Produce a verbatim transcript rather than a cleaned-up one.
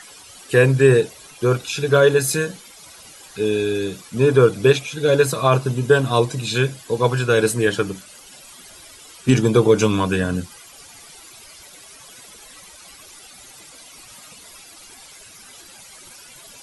kendi dört kişilik ailesi, e, ne dört beş kişilik ailesi artı bir ben altı kişi o kapıcı dairesinde yaşadık. Bir günde gocunmadı yani.